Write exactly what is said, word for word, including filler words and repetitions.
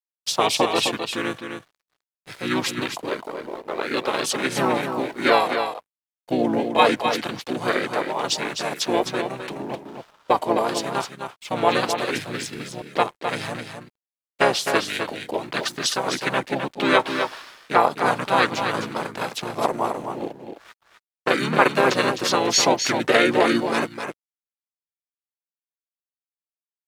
sasada syntynyt. Ehkä just nykyaikoilla jotain sellaisia ja kuuluu aikuisten puheita vaan siitä, että Suomeen on tullut pakolaisina Somaliasta ihmisiä, mutta eihän tässä kontekstissa on ikinä puhuttu ja kyllä nyt aikuisena ymmärtää, että se on varmaan ollut. Ja ymmärtää sen, että se on shokki, mitä ei voi ymmärtää.